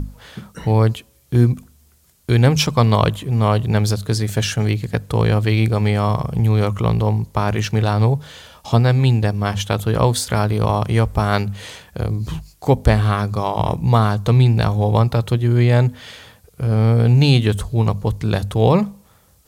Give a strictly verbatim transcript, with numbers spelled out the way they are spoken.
hogy ő, ő nem csak a nagy, nagy nemzetközi fashion week-eket tolja végig, ami a New York, London, Párizs, Milánó, hanem minden más. Tehát, hogy Ausztrália, Japán, Kopenhága, Málta, mindenhol van. Tehát, hogy ő ilyen négy-öt hónapot letol,